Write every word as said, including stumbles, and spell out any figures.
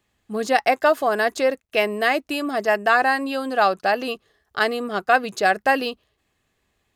म्हज्या एका फोनाचेर केन्नाय तीं म्हाज्या दारान येवन रावतालीं आनी म्हाका विचारतालीं